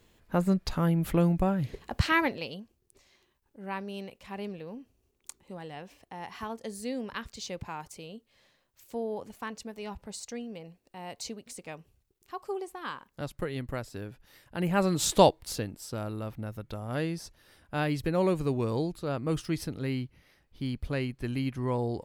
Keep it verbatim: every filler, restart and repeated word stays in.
Hasn't time flown by? Apparently, Ramin Karimlu, who I love, uh, held a Zoom after-show party for the Phantom of the Opera streaming uh, two weeks ago. How cool is that? That's pretty impressive. And he hasn't stopped since uh, Love Never Dies. Uh, he's been all over the world. Uh, most recently, he played the lead role